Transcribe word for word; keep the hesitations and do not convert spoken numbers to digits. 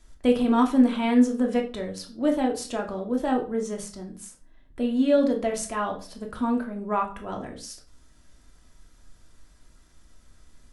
They came off in the hands of the victors, without struggle, without resistance. They yielded their scalps to the conquering rock dwellers.